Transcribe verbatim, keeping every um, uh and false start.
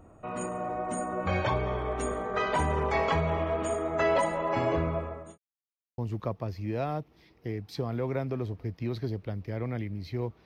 Con su capacidad eh, se van logrando los objetivos que se plantearon al inicio